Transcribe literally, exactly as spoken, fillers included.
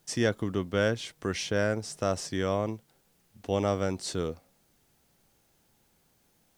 Si Jakub Dobesh, Prochaine Station, Bonaventure.